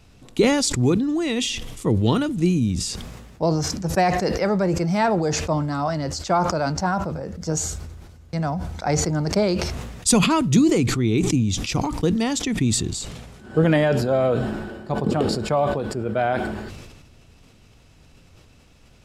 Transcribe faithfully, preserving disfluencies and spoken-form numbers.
Guest wouldn't wish for one of these. Well, the, the fact that everybody can have a wishbone now and it's chocolate on top of it, just, you know, icing on the cake. So how do they create these chocolate masterpieces? We're going to add uh, a couple chunks of chocolate to the back.